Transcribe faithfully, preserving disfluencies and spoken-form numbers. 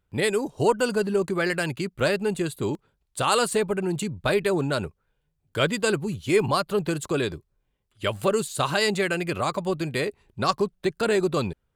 నేను హోటల్ గదిలోకి వెళ్ళడానికి ప్రయత్నం చేస్తూ చాలా సేపటి నుంచి బయటే ఉన్నాను, గది తలుపు ఏమాత్రం తెరుచుకోలేదు. ఎవ్వరూ సహాయం చేయడానికి రాకపోతుంటే నాకు తిక్క రేగుతోంది.